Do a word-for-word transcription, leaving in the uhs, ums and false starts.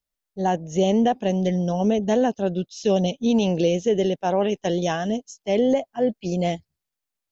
L'azienda prende il nome dalla traduzione in inglese delle parole italiane "stelle alpine".